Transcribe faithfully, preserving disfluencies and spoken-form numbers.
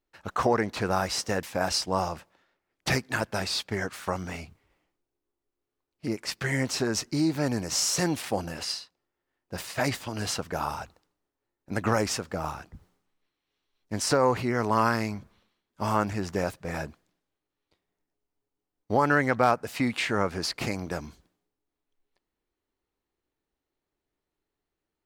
according to thy steadfast love. Take not thy spirit from me. He experiences, even in his sinfulness, the faithfulness of God and the grace of God. And so here, lying on his deathbed, wondering about the future of his kingdom,